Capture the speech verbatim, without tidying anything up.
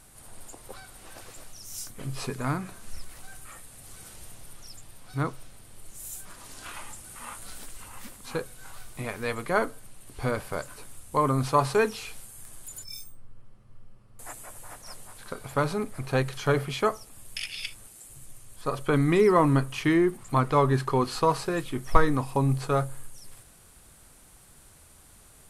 Sit down. Nope. Sit. Yeah, there we go. Perfect. Well done, sausage. Let's collect the pheasant and take a trophy shot. So that's been me, Ron McTube. My dog is called Sausage. You're playing the hunter.